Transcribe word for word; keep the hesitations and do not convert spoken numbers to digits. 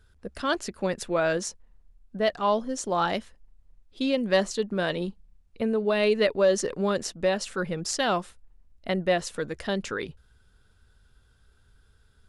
The consequence was that all his life he invested money in the way that was at once best for himself and best for the country.